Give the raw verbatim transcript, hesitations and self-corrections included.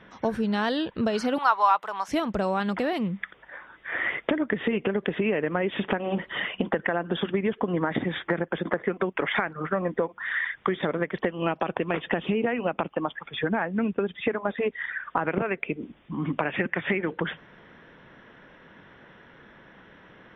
ao final vai ser unha boa promoción para o ano que ven. Claro que sí, claro que sí. Ademais están intercalando esos vídeos con imaxes de representación de outros anos, non? Entón, pois a verdade é que ten unha parte máis caseira e unha parte máis profesional, non? Entón, fixeron así, a verdade é que para ser caseiro, pois